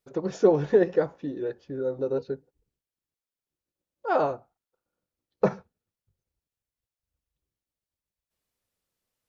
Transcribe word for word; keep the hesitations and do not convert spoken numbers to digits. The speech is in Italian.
Tutto questo vorrei capire, ci sono andato a cercare. Ah!